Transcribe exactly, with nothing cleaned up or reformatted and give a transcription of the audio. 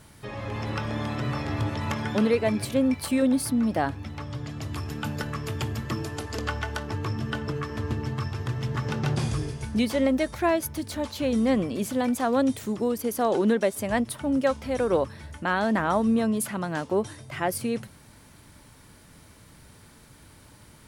오늘의 간추린 주요 뉴스입니다. 뉴질랜드 크라이스트 처치에 있는 이슬람 사원 두 곳에서 오늘 발생한 총격 테러로 사십구 명이 사망하고 다수의